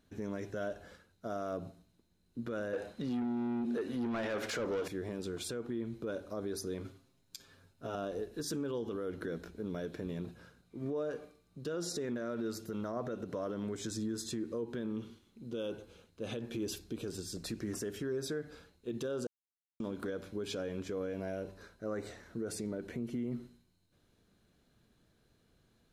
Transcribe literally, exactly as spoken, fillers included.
anything like that. Uh, but you you might have trouble if your hands are soapy, but obviously uh, it's a middle-of-the-road grip, in my opinion. What does stand out is the knob at the bottom, which is used to open the, the headpiece because it's a two-piece safety racer. It does have a grip, which I enjoy, and I, I like resting my pinky